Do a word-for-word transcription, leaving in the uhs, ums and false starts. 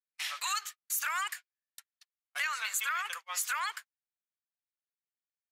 Good? Strong? Tell me, strong? Strong?